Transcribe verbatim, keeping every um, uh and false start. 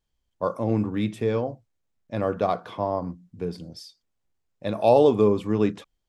our owned retail, and our dot-com business. And all of those really